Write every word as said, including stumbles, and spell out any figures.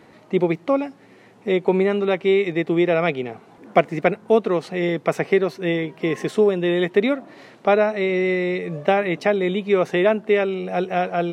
tipo pistola, eh, combinando la que detuviera la máquina. Participan otros eh, pasajeros eh, que se suben desde el exterior para eh, dar, echarle líquido acelerante al, al, al